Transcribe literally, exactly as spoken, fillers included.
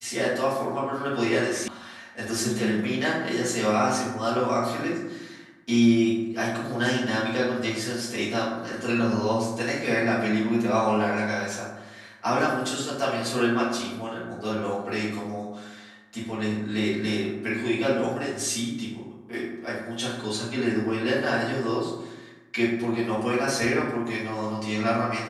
de todas formas, pero no le podía decir. Entonces termina, ella se va, se muda a Los Ángeles y hay como una dinámica con Jason Statham entre los dos. Tenés que ver la película y te va a volar la cabeza. Habla mucho so- también sobre el machismo en el mundo del hombre y cómo tipo, le, le, le perjudica al hombre en sí. Tipo, eh, hay muchas cosas que le duelen a ellos dos que porque no pueden hacer o porque no, no tienen la herramienta